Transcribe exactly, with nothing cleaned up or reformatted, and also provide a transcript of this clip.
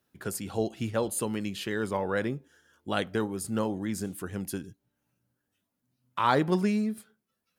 because he hold he held so many shares already. Like there was no reason for him to, I believe,